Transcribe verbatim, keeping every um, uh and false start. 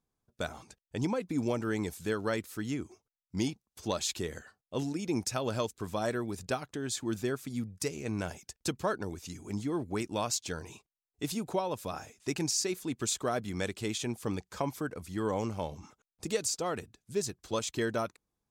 Bound, and you might be wondering if they're right for you. Meet PlushCare, a leading telehealth provider with doctors who are there for you day and night to partner with you in your weight loss journey. If you qualify, they can safely prescribe you medication from the comfort of your own home. To get started, visit plushcare dot com.